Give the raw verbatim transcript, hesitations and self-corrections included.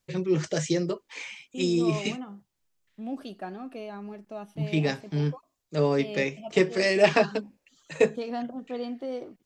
ejemplo, lo está haciendo. Sí, y... o, bueno, Mújica, ¿no? Que ha muerto hace, Mújica. hace poco. Mm. Oh, eh, qué pena. Qué gran referente